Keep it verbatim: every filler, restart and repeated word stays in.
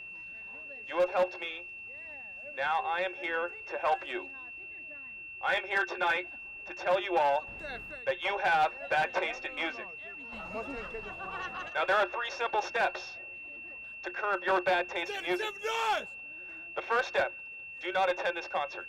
You have helped me. Now I am here to help you. I am here tonight to tell you all that you have bad taste in music. Now there are three simple steps to curb your bad taste in music. The first step, do not attend this concert.